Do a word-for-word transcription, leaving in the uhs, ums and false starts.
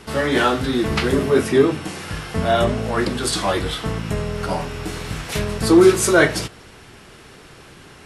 Very handy, you can bring it with you, um, or you can just hide it. Gone. So we'll select